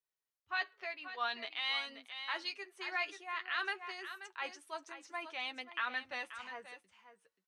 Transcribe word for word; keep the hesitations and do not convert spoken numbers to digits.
Pod thirty-one, and as you can see right here, Amethyst, I just logged into my game, and Amethyst has